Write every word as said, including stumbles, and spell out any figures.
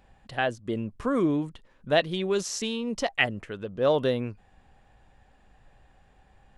It has been proved that he was seen to enter the building.